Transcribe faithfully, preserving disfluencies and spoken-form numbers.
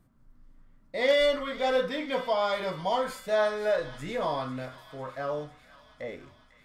And we've got a dignified of Marcel Dionne for L A.